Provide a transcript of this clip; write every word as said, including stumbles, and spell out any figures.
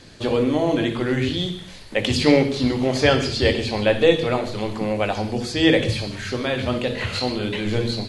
L'environnement, de l'écologie, la question qui nous concerne, c'est aussi la question de la dette. Voilà, on se demande comment on va la rembourser, la question du chômage, vingt-quatre pour cent de, de jeunes sont